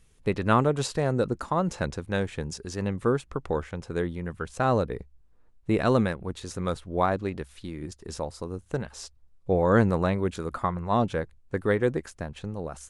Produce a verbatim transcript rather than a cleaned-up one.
They did not understand that the content of notions is in inverse proportion to their universality. The element which is the most widely diffused is also the thinnest, or, in the language of the common logic, the greater the extension, the less